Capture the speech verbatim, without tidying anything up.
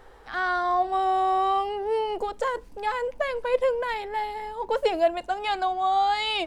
เอามึงกูจัดงานแต่งไปถึงไหนแล้วกูเสียเงินไปตั้งเยอะนะเว้ย